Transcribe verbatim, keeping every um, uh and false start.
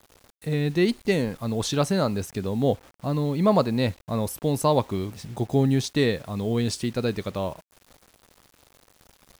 えー、でいってんあのお知らせなんですけども、あの今までねあのスポンサー枠ご購入してあの応援していただいている方